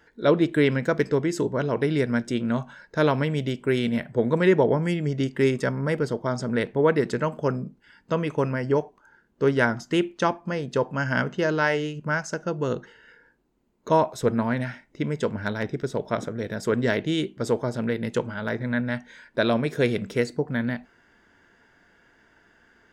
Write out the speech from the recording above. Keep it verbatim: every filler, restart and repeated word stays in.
แล้วดีกรีมันก็เป็นตัวพิสูจน์ว่าเราได้เรียนมาจริงเนาะถ้าเราไม่มีดีกรีเนี่ยผมก็ไม่ได้บอกว่าไม่มีดีกรีจะไม่ประสบความสำเร็จเพราะว่าเดี๋ยวจะต้องคนต้องมีคนมายกตัวอย่างสตีฟจ็อบส์ไม่จบมหาวิทยาลัยมาร์ค ซักเคอร์เบิร์กก็ส่วนน้อยนะที่ไม่จบมหาลัยที่ประสบความสำเร็จนะส่วนใหญ่ที่ประสบความสำเร็จในจบมหาลัยทั้งนั้นนะแต่เราไม่เคยเห็นเคสพวกนั้นนะ